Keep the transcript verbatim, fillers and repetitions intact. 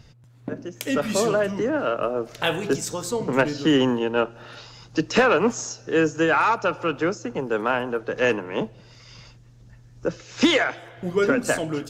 That is the whole idea of this machine, you know. Deterrence is the art of producing in the mind of the enemy the fear to attack.